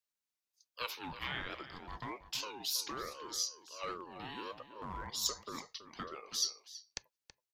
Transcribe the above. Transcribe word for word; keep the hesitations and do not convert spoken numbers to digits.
If you need another two stairs, I need a second piece.